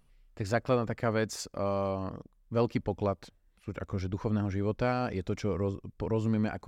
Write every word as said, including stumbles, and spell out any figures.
Tak základná taká vec, uh, veľký poklad akože duchovného života je to, čo roz, rozumieme ako